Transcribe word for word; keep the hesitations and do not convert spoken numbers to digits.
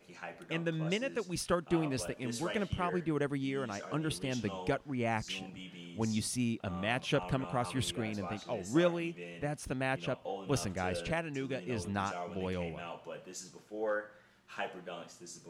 And the minute that we start doing this thing, and we're going to probably do it every year, and I understand the gut reaction when you see a matchup come across your screen and think, oh, really? That's the matchup? Listen, guys, Chattanooga is not Loyola. But this is before Hyperdunks. This is before